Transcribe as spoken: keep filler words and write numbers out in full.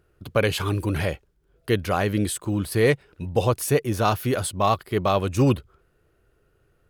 پریشان کن ہے کہ ڈرائیونگ اسکول سے بہت سے اضافی اسباق کے باوجود